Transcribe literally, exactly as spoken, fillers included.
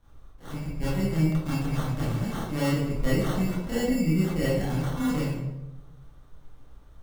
Notifications and